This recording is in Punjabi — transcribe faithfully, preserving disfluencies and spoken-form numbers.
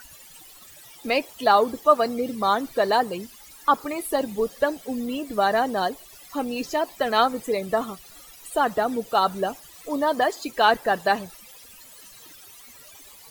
ਮੈਂ ਕਲਾਉਡ ਭਵਨ ਨਿਰਮਾਣ ਕਲਾ ਲਈ ਆਪਣੇ ਸਰਬੋਤਮ ਉਮੀਦਵਾਰਾਂ ਨਾਲ ਹਮੇਸ਼ਾ ਤਣਾਅ ਵਿੱਚ ਰਹਿੰਦਾ ਹਾਂ। ਸਾਡਾ ਮੁਕਾਬਲਾ ਉਨ੍ਹਾਂ ਦਾ ਸ਼ਿਕਾਰ ਕਰਦਾ ਹੈ।